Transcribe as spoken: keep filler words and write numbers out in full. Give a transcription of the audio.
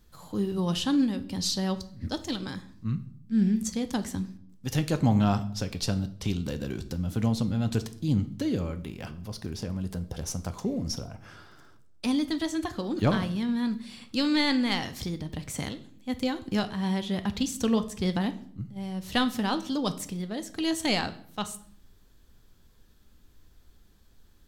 sju år sedan nu, kanske åtta till och med. Mm. Mm, så det är ett tag sedan. Vi tänker att många säkert känner till dig där ute, men för de som eventuellt inte gör det, vad skulle du säga om en liten presentation sådär? En liten presentation? Ja. Jajamän. Jo men Frida Braxell heter jag. Jag är artist och låtskrivare. Mm. Eh, framförallt låtskrivare skulle jag säga, fast